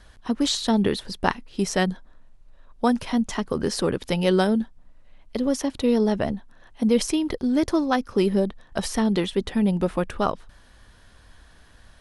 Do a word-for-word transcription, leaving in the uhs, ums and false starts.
"I wish Saunders was back," he said. "One can't tackle this sort of thing alone." It was after eleven, and there seemed little likelihood of Saunders returning before twelve.